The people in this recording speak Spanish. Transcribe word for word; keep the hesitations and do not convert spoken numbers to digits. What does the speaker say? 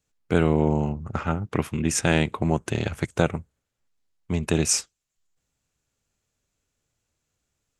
pero, ajá, profundiza en cómo te afectaron. Me interesa.